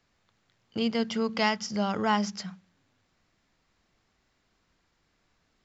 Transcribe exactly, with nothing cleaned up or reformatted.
Need to get the rest.